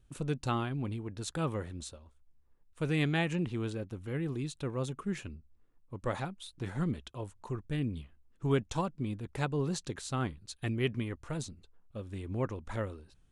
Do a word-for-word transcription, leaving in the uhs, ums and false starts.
for the time when he would discover himself, for they imagined he was at the very least a Rosicrucian, or perhaps the hermit of Compiègne, who had taught me the cabalistic science and made me a present of the immortal Paralys.